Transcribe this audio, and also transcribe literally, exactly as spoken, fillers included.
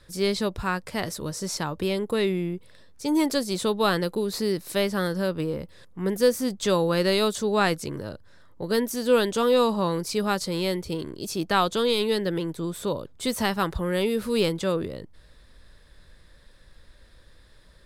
职业秀 Podcast， 我是小编桂鱼。今天这集说不完的故事非常的特别，我们这次久违的又出外景了。我跟制作人庄佑宏、企划陈燕婷一起到中研院的民族所去采访彭仁郁副研究员。